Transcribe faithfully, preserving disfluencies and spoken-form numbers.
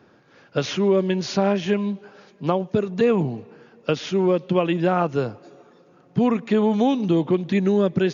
A sua mensagem não perdeu a sua atualidade, porque o mundo continua